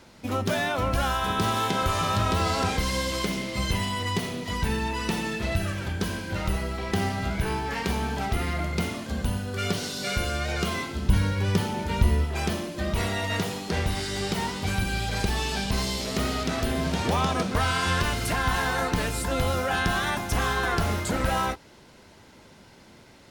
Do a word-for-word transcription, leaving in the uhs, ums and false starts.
Jingle bell rock. What a bright time, it's the right time to rock.